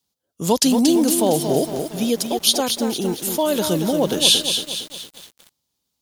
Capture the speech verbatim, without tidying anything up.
Wat yn myn gefal holp, wie it opstarten yn feilige modus.